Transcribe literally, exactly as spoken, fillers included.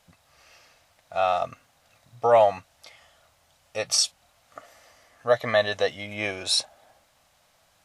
um, brome, it's recommended that you use